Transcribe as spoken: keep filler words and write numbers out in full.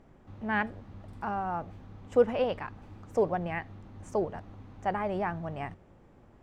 นัดชุดพระเอกอะสูตรวันนี้สูตรอะจะได้หรือยังวันนี้